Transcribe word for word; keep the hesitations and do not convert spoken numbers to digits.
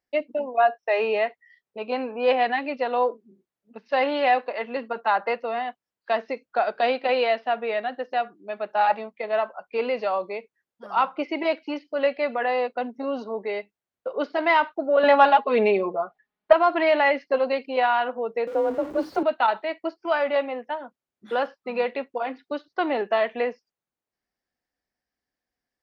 ये तो बात सही है। लेकिन ये है ना कि चलो सही है, एटलीस्ट बताते तो हैं। कैसे कहीं कहीं ऐसा भी है ना, जैसे अब मैं बता रही हूँ कि अगर आप अकेले जाओगे तो हाँ। आप किसी भी एक चीज को लेके बड़े कंफ्यूज होगे, तो उस समय आपको बोलने वाला कोई नहीं होगा। तब आप रियलाइज करोगे कि यार होते तो मतलब कुछ तो बताते, कुछ तो आइडिया मिलता, प्लस निगेटिव पॉइंट्स कुछ तो मिलता एटलीस्ट।